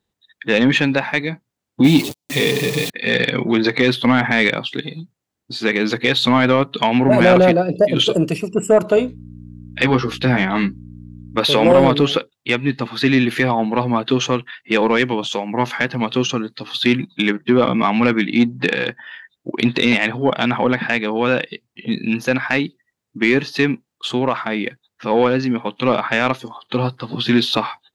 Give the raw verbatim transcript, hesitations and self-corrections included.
الانيميشن ده حاجه و آه، آه، والذكاء الاصطناعي حاجه. اصل الذكاء الذكاء الاصطناعي دوت عمره لا ما لا يعرف لا لا انت انت, يوصل. انت شفت الصور طيب؟ ايوه شفتها يا عم، بس عمرها ما والله هتوصل يا ابني. التفاصيل اللي فيها عمرها ما هتوصل، هي قريبه بس عمرها في حياتها ما هتوصل للتفاصيل اللي بتبقى معموله بالايد. آه، وانت يعني هو انا هقول لك حاجه، هو ده انسان حي بيرسم صوره حيه، فهو لازم يحط لها، هيعرف يحط لها التفاصيل الصح.